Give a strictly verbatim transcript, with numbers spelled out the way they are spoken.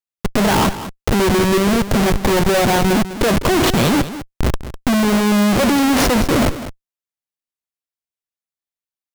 bra. Vi vill komma på vår jobbcoachning. Och det är så